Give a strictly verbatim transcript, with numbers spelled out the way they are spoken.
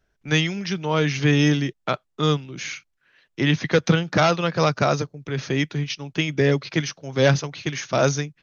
Nenhum de nós vê ele há anos. Ele fica trancado naquela casa com o prefeito, a gente não tem ideia o que que eles conversam, o que que eles fazem.